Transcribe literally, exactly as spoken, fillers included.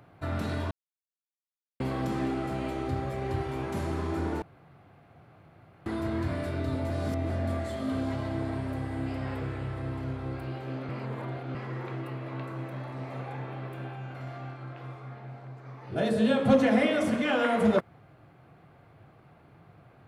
Ladies and gentlemen, put your hands together for the